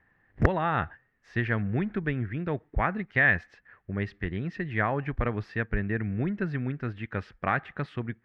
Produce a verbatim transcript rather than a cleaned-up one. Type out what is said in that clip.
Olá, seja muito bem-vindo ao Quadricast, uma experiência de áudio para você aprender muitas e muitas dicas práticas sobre